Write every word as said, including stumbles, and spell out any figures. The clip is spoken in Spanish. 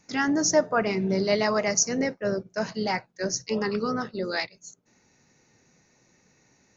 filtrándose por ende la elaboración de productos lácteos en algunos lugares.